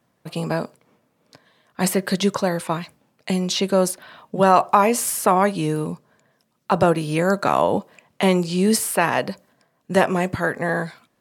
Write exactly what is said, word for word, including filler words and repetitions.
talking about? I said, could you clarify? And she goes, well, I saw you about a year ago and you said that my partner